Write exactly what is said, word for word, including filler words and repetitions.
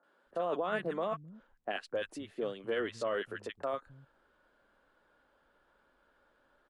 Shall I wind him up? Asked Betsy, feeling very sorry for Tick-Tock.